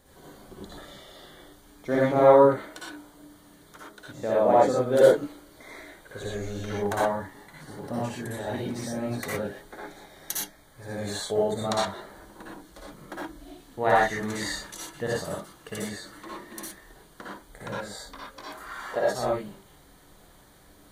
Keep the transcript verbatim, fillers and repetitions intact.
Drain power. See how it lights up a bit? Because there's residual power. Little dumpsters, I hate these things, but it just spoils my batteries. This up case. Because that's how you